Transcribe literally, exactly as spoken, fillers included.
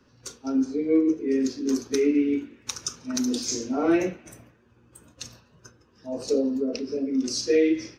On Zoom is Miz Beatty and Mister Nye. Also representing the state